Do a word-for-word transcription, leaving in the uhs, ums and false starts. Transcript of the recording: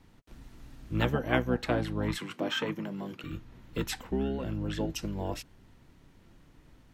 Never advertise razors by shaving a monkey. It's cruel and results in loss.